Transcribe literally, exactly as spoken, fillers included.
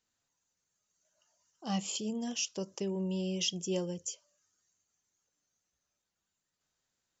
афина что ты умеешь делать